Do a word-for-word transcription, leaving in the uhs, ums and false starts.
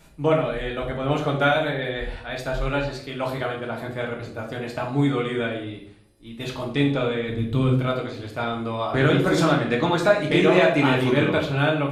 Bueno, eh, lo que podemos contar eh, a estas horas es que lógicamente la agencia de representación está muy dolida y, y descontenta de, de todo el trato que se le está dando a... Pero él personalmente, ¿cómo está y qué idea tiene? A nivel personal, lo